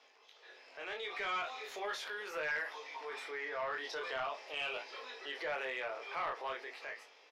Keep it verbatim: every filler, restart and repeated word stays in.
And then you've got four screws there, which we already took out, and you've got a uh, power plug that connects